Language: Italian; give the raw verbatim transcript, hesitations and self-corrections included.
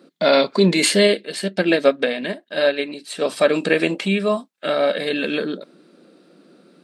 Eh, quindi se, se per lei va bene, eh, le inizio a fare un preventivo, eh, e l- l-